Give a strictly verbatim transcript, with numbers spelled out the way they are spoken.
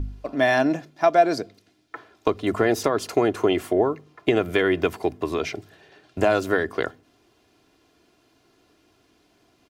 And how bad is it? Look, Ukraine starts twenty twenty-four in a very difficult position. That is very clear.